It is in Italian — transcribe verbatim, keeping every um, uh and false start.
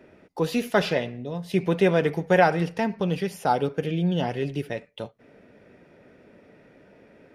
Così facendo, si poteva recuperare il tempo necessario per eliminare il difetto.